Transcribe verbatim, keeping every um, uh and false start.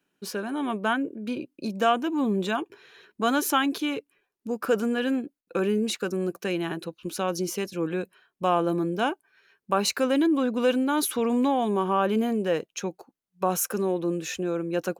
seven ama ben bir iddiada bulunacağım. Bana sanki bu kadınların öğrenilmiş kadınlıkta yine yani toplumsal cinsiyet rolü bağlamında başkalarının duygularından sorumlu olma halinin de çok baskın olduğunu düşünüyorum yatak